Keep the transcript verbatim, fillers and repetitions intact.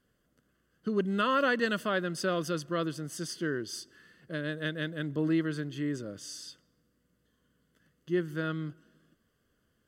who would not identify themselves as brothers and sisters and, and, and, and believers in Jesus. Give them